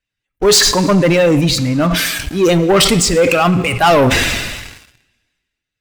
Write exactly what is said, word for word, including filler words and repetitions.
pues con contenido de Disney, ¿no? Y en Wall Street se ve que lo han petado.